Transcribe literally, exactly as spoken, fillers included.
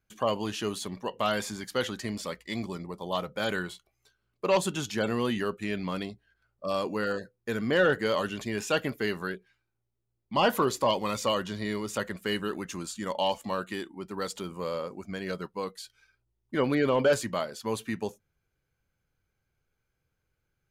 probably shows some biases, especially teams like England with a lot of bettors, but also just generally European money, uh, where in America, Argentina is second favorite. My first thought when I saw Argentina was second favorite, which was, you know, off market with the rest of, uh, with many other books, you know, Lionel Messi bias. Most people